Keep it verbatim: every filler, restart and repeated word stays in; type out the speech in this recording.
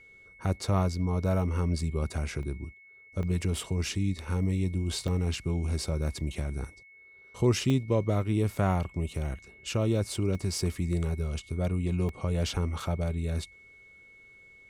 حتی از مادرم هم زیباتر شده بود و به جز خورشید همه دوستانش به او حسادت می کردند. خورشید با بقیه فرق می کرد. شاید صورت سفیدی نداشت و روی لب‌هایش هم خبری از